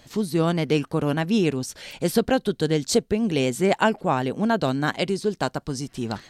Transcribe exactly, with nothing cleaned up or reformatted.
diffusione del coronavirus e soprattutto del ceppo inglese al quale una donna è risultata positiva.